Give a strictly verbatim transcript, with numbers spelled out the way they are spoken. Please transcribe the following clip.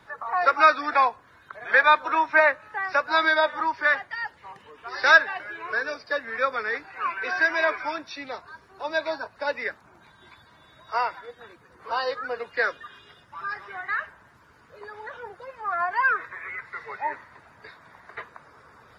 सपना दूर आओ, मेरे पास प्रूफ है, सपना मेरे पास प्रूफ है। सर मैंने उसका वीडियो बनाई, इससे मेरा फोन छीना और मेरे को धक्का दिया। हाँ हाँ एक मिनट रुक के आप हमको मारा।